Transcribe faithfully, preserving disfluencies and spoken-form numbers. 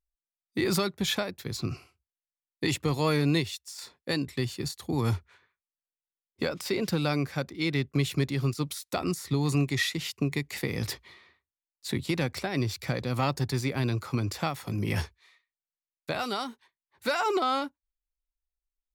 Ihr sollt Bescheid wissen. Ich bereue nichts. Endlich ist Ruhe. Jahrzehntelang hat Edith mich mit ihren substanzlosen Geschichten gequält. Zu jeder Kleinigkeit erwartete sie einen Kommentar von mir. »Werner! Werner!«